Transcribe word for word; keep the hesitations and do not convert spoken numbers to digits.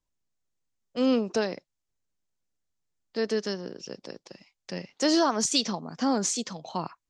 嗯，对，对对对对对对对对对，这就是他们系统嘛，他们系统化。